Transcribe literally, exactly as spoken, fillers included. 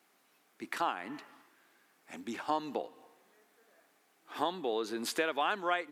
Be kind and be humble. Humble is instead of I'm right